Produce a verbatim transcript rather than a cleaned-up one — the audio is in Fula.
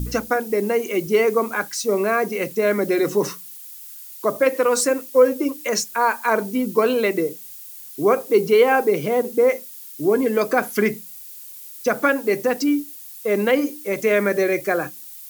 capanɗe nayi e jeegom actionŋaaji e temedere fof ko Petrosen Holding S A ardi golle ɗe woɓɓe jeyaaɓe heen ɓe woni Locafrique capanɗe tati e nayi e temedere kala